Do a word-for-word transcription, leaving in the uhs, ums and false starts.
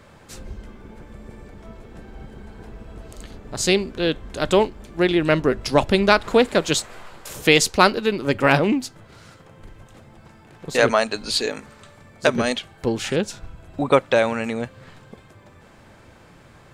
I seem to... I don't really remember it dropping that quick. I've just face planted into the ground. What's yeah, mine did the same. Never mind. Bullshit. We got down anyway.